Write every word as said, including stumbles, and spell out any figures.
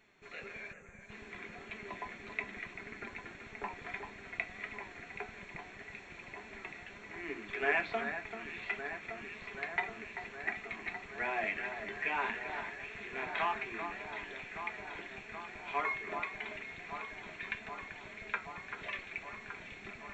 Can I have some? Right, I forgot. You're not talking about heartbreak.